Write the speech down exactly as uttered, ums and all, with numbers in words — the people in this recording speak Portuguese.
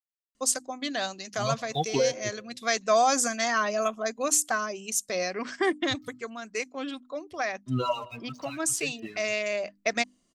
moça combinando, então ela vai ter, ela é muito vaidosa, né? Aí ela vai gostar aí, espero, porque eu mandei conjunto completo. Não, e como assim, é, é